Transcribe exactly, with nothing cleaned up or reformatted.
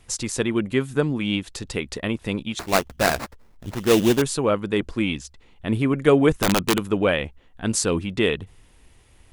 He said he would give them leave to take to anything each liked best, and to go whithersoever they pleased, and he would go with them a bit of the way, and so he did.